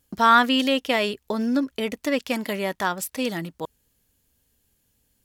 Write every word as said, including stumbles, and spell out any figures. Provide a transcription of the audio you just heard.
ഭാവിയിലേക്കായി ഒന്നും എടുത്തുവെക്കാൻ കഴിയാത്ത അവസ്ഥയിലാണിപ്പോൾ.